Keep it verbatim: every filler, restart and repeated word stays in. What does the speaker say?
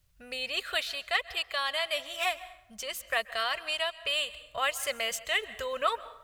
मेरी खुशी का ठिकाना नहीं है जिस प्रकार मेरा पेट और सेमेस्टर दोनों